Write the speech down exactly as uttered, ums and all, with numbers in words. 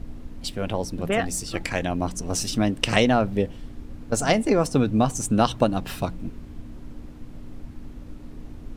Ich bin mir tausendprozentig sicher, keiner macht sowas. Ich meine, keiner will... Das Einzige, was du damit machst, ist Nachbarn abfucken.